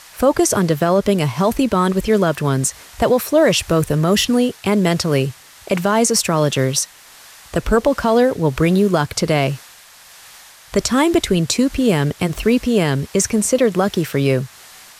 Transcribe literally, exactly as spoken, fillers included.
Focus on developing a healthy bond with your loved ones that will flourish both emotionally and mentally, advise astrologers. The purple color will bring you luck today. The time between two p m and three p m is considered lucky for you.